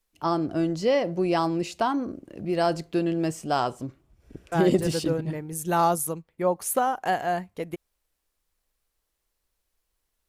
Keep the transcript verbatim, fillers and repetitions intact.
an önce bu yanlıştan birazcık dönülmesi lazım diye Bence de düşünüyorum. dönmemiz lazım. Yoksa ı-ı,